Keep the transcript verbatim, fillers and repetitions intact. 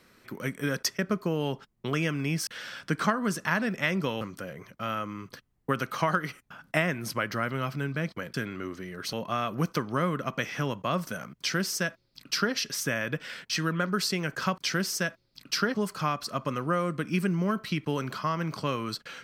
a, a typical Liam Neeson. The car was at an angle something um, where the car ends by driving off an embankment in movie or so uh, with the road up a hill above them. Trish said, Trish said she remembers seeing a couple. Trish said. Triple of cops up on the road, but even more people in common clothes